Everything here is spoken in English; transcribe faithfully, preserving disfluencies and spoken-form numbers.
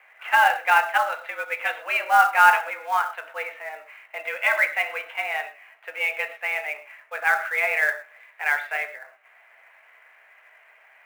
Because God tells us to, but because we love God and we want to please Him and do everything we can to be in good standing with our Creator and our Savior.